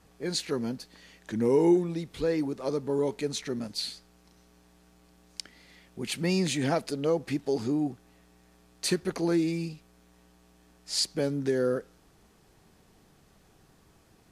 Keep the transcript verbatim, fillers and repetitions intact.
instrument can only play with other Baroque instruments, which means you have to know people who typically spend their